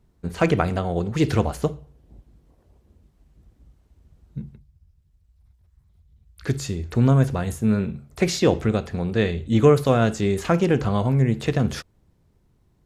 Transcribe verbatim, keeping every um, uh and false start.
사기 많이 당하거든. 혹시 들어봤어? 음, 그치. 동남아에서 많이 쓰는 택시 어플 같은 건데 이걸 써야지 사기를 당할 확률이 최대한 줄.